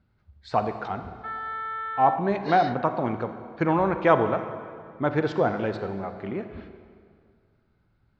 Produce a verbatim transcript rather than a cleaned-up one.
صادق خان، آپ نے، میں بتاتا ہوں ان کا پھر انہوں نے کیا بولا، میں پھر اس کو اینالائز کروں گا آپ کے لیے۔